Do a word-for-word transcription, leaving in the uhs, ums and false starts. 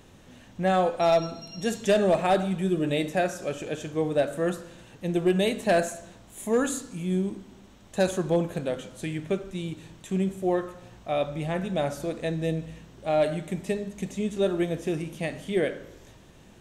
Now, um, just general, how do you do the Rene test? I should, I should go over that first. In the Rene test, first you test for bone conduction. So you put the tuning fork uh, behind the mastoid, and then uh, you continue, continue to let it ring until he can't hear it.